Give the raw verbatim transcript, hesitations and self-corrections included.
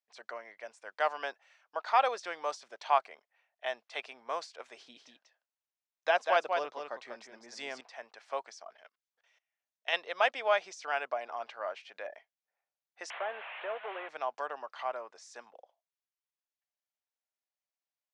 are going against their government, Mercado is doing most of the talking and taking most of the heat. That's, That's why, the, why political the political cartoons in the museum tend to focus on him. And it might be why he's surrounded by an entourage today. His friends still believe in Alberto Mercado the symbol.